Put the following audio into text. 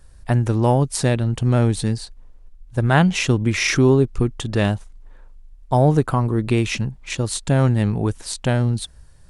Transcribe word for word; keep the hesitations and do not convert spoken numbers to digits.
And the Lord said unto Moses, The man shall be surely put to death. All the congregation shall stone him with stones.